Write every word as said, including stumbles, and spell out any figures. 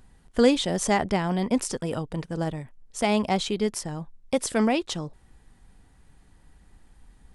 Felicia sat down and instantly opened the letter, saying as she did so, "It's from Rachel."